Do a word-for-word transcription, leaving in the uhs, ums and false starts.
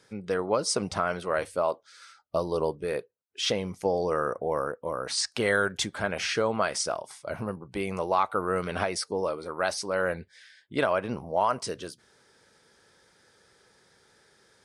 There was some times where I felt a little bit shameful or or or scared to kind of show myself. I remember being in the locker room in high school. I was a wrestler, and you know, I didn't want to just